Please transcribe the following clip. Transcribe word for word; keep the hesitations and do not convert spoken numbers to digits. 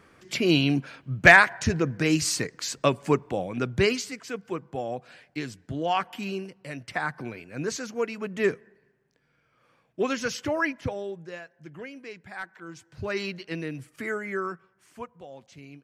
team back to the basics of football. And the basics of football is blocking and tackling. And this is what he would do. Well, there's a story told that the Green Bay Packers played an inferior football team